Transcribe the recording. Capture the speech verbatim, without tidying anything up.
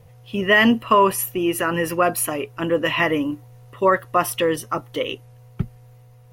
He then posts these on his website under the heading "Pork Busters Update".